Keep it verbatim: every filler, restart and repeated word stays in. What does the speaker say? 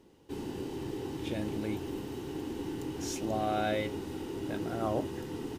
Gently slide them out.